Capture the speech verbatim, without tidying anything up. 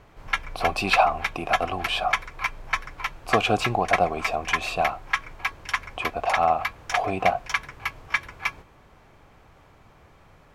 从机场抵达的路上，坐车经过他的围墙之下，觉得他灰淡。